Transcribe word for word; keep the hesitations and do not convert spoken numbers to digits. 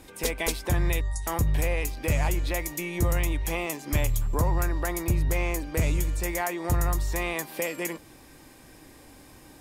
Tech ain't stunning that on patch that. How you jacket D, you are in your pants match. Road running, bringing these bands back. You can take it how you want it, I'm saying fast. They done